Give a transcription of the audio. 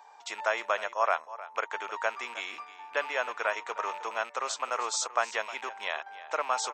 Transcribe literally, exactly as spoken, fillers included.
dicintai banyak orang, berkedudukan tinggi, dan dianugerahi keberuntungan terus-menerus sepanjang hidupnya, termasuk